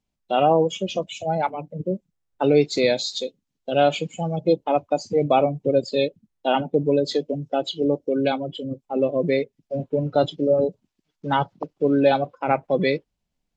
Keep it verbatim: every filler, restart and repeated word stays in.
তারা অবশ্য সবসময় আমার কিন্তু ভালোই চেয়ে আসছে। তারা সবসময় আমাকে খারাপ কাজ থেকে বারণ করেছে। তারা আমাকে বলেছে কোন কাজগুলো করলে আমার জন্য ভালো হবে এবং কোন কাজগুলো না করলে আমার খারাপ হবে।